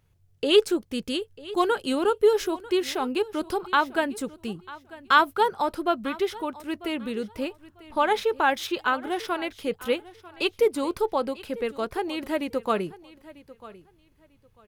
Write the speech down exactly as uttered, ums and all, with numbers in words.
এই চুক্তিটি কোনও ইউরোপীয় শক্তির সঙ্গে প্রথম আফগান চুক্তি, আফগান অথবা ব্রিটিশ কর্তৃত্বের বিরুদ্ধে ফরাসি পার্সি আগ্রাসনের ক্ষেত্রে একটি যৌথ পদক্ষেপের কথা নির্ধারিত করে।